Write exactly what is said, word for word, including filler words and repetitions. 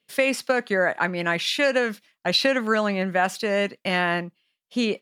Facebook, you're, I mean, I should have, I should have really invested. And he,